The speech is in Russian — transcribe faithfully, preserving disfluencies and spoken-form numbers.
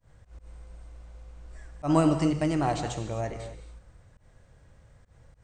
По-моему, ты не понимаешь, о чем говоришь.